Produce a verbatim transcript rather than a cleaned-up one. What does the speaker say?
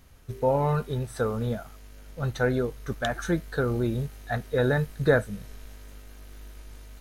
Born in Sarnia, Ontario to Patrick Kerwin and Ellen Gavin.